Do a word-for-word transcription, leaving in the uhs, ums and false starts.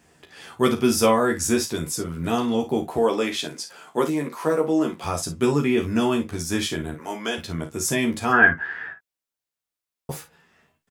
or the bizarre existence of non-local correlations, or the incredible impossibility of knowing position and momentum at the same time.